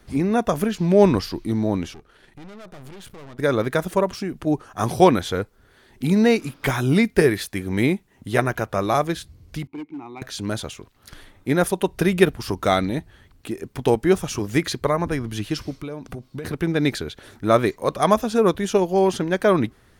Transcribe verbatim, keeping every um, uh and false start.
είναι να τα βρεις μόνος σου ή μόνη σου. Είναι να τα βρεις πραγματικά. Δηλαδή, κάθε φορά που, σου, που αγχώνεσαι, είναι η καλύτερη στιγμή για να καταλάβεις τι πρέπει να αλλάξεις μέσα σου. Είναι αυτό το trigger που σου κάνει, και, που το οποίο θα σου δείξει πράγματα για την ψυχή σου που, πλέον, που μέχρι πριν δεν ήξερες. Δηλαδή, ό, άμα θα σε ρωτήσω εγώ σε μια κανονική